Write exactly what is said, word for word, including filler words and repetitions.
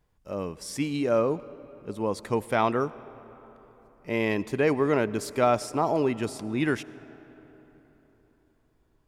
of C E O as well as co-founder. And today we're going to discuss not only just leadership,